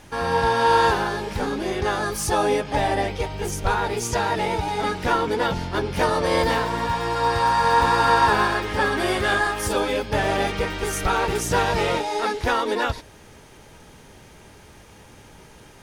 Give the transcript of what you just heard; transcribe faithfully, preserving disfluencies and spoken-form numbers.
I'm coming up, so you better get this party started. I'm coming up, I'm coming up. I'm coming up, so you better get this party started. I'm coming up.